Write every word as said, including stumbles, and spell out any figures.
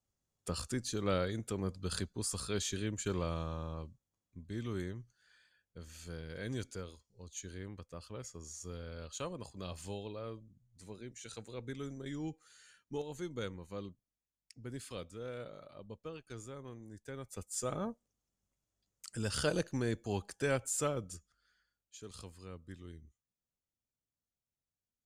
התחתית של האינטרנט בחיפוש אחרי שירים של הבילויים, ואין יותר עוד שירים בתכלס, אז uh, עכשיו אנחנו נעבור לדברים שחברי הבילויים היו מעורבים בהם, אבל בנפרד. זה, בפרק הזה ניתן הצצה לחלק מפרויקטי הצד של חברי הבילויים.